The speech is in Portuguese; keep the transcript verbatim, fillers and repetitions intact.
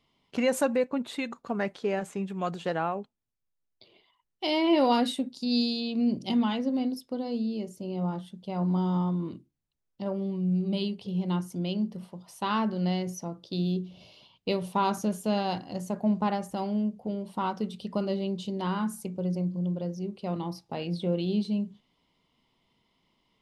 Queria saber contigo como é que é assim de modo geral. É, eu acho que é mais ou menos por aí, assim, eu acho que é uma é um meio que renascimento forçado, né? Só que eu faço essa essa comparação com o fato de que quando a gente nasce, por exemplo, no Brasil, que é o nosso país de origem,